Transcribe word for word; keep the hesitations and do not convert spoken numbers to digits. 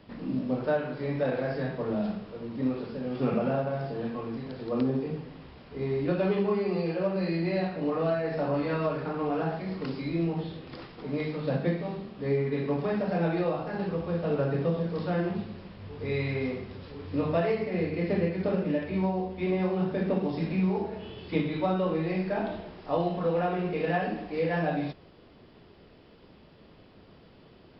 Buenas tardes, Presidenta. Gracias por la, permitirnos hacer el uso de la palabra, señor congresista, igualmente. Eh, yo también voy en el orden de ideas, como lo ha desarrollado Alejandro Velázquez. Coincidimos en estos aspectos. De, de propuestas, han habido bastantes propuestas durante todos estos años. Eh, nos parece que este decreto legislativo tiene un aspecto positivo, siempre y cuando obedezca a un programa integral que era la visión